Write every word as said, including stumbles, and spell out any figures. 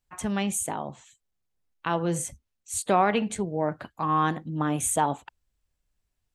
to myself. I was starting to work on myself.